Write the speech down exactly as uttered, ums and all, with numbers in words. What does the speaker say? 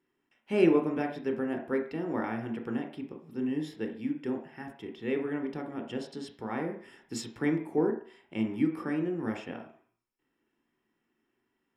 Hey, welcome back to the Burnett Breakdown, where I, Hunter Burnett, keep up with the news so that you don't have to. Today we're going to be talking about Justice Breyer, the Supreme Court, and Ukraine and Russia.